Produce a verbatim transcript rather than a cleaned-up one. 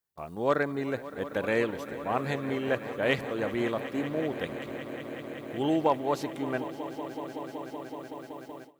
nuoremmille että reilusti vanhemmille ja ehtoja viilattiin muutenkin. Kuluva vuosikymmen